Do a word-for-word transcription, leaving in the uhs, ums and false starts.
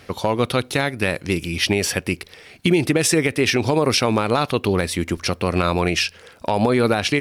Csak hallgathatják, de végig is nézhetik. Iménti beszélgetésünk hamarosan már látható lesz YouTube csatornámon is. A mai adás